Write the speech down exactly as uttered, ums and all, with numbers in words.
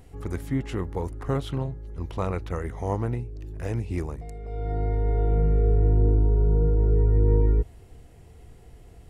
for the future of both personal and planetary harmony and healing.